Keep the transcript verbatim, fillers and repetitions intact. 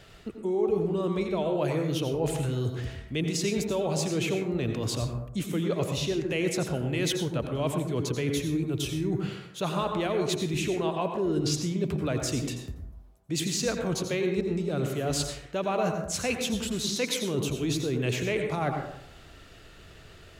otte hundrede meter over havets overflade, men de seneste år har situationen ændret sig. Ifølge officielle data fra UNESCO, der blev offentliggjort tilbage i tyve enogtyve, så har bjergekspeditioner oplevet en stigende popularitet. Hvis vi ser på tilbage i nitten nioghalvfjerds, der var der tre tusind seks hundrede turister i nationalparken,